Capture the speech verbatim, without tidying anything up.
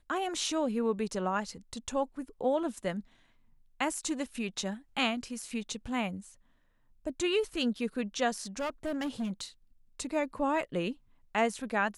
I am sure he will be delighted to talk with all of them as to the future and his future plans. But do you think you could just drop them a hint to go quietly as regards